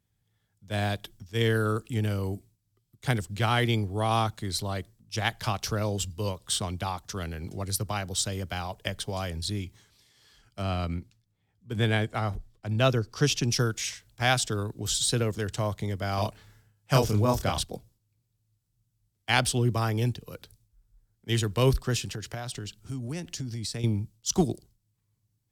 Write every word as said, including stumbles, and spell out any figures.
that their, you know, kind of guiding rock is like Jack Cottrell's books on doctrine and what does the Bible say about X, Y, and Z. Um, but then I, I, another Christian church pastor will sit over there talking about health and wealth gospel, absolutely buying into it. These are both Christian church pastors who went to the same school.